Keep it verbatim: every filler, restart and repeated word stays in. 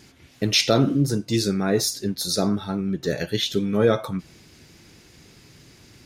Entstanden sind diese meist in Zusammenhang mit der Errichtung neuer Komplexe.